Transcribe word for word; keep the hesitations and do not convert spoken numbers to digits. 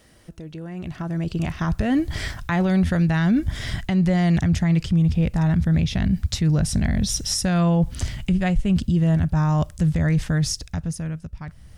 what they're doing and how they're making it happen. I learn from them, and then I'm trying to communicate that information to listeners. So if I think even about the very first episode of the podcast,